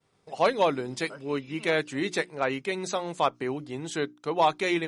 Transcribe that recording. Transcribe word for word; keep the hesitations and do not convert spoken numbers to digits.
海外聯席會議嘅主席魏京生發表演說，佢話紀念